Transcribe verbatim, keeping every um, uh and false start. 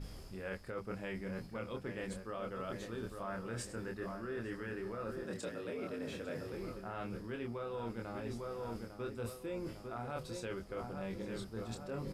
Yeah, Copenhagen went up against Braga actually, the finalists, and they did really, really well. I think they took the lead initially, and really well organised. But the thing I have to say with Copenhagen is they just don't